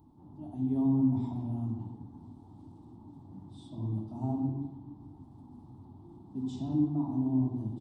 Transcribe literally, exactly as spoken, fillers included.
در ایام محرم سال قبل به چند معنا در